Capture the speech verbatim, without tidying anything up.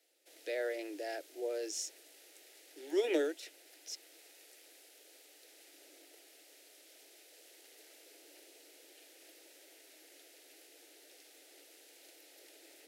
bearing that was rumored